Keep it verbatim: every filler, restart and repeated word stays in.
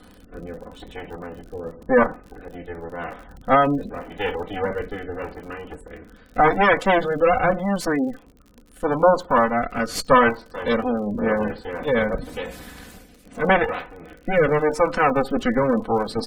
and you obviously changed your major chord. Yeah. How do you deal with that? Um, like you did, or do you ever do the relative major thing? Uh, yeah, occasionally, but I, I usually, for the most part, I, I start so at home. Yeah. Yeah. yeah. I mean, it, yeah, I mean, sometimes that's what you're going for, so